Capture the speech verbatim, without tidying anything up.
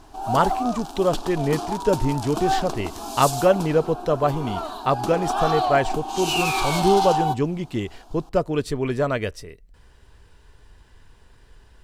মার্কিন যুক্তরাষ্ট্রের নেতৃত্বাধীন জোটের সাথে আফগান নিরাপত্তা বাহিনী আফগানিস্তানে প্রায় সত্তর জন সন্দেহভাজন জঙ্গিকে হত্যা করেছে বলে জানা গেছে।